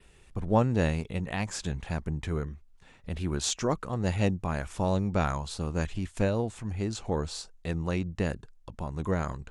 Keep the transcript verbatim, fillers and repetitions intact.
But one day an accident happened to him, and he was struck on the head by a falling bough, so that he fell from his horse and lay dead upon the ground.